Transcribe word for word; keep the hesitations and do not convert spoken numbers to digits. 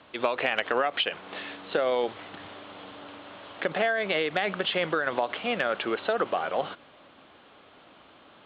a volcanic eruption. So, comparing a magma chamber in a volcano to a soda bottle,